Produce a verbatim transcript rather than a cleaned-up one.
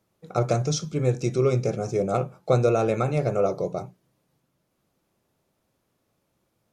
Alcanzó su primer título internacional cuando la Alemania ganó la copa.